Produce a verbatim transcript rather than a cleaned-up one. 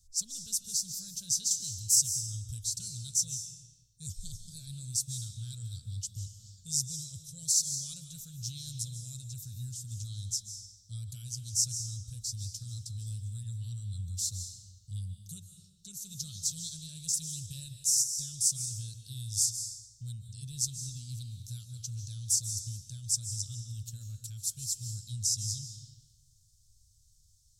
Some of the best picks in franchise history have been second-round picks, too, and that's like, you know, I know this may not matter that much, but this has been across a lot of different G Ms and a lot of different years for the Giants. Uh, guys have been second-round picks, and they turn out to be like Ring of Honor members, so um, good good for the Giants. The only, I mean, I guess the only bad downside of it is when it isn't really even that much of a downside, being a downside because I don't really care about cap space when we're in season.